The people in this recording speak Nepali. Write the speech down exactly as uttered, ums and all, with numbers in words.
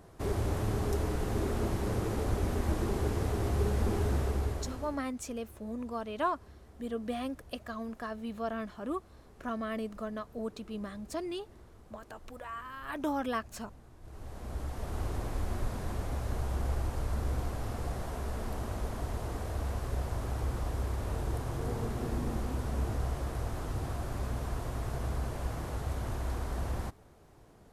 जब मान्छेले फोन गरेर मेरो ब्याङ्क एकाउन्टका विवरणहरू प्रमाणित गर्न ओटिपी माग्छन् नि, म त पुरा डर लाग्छ।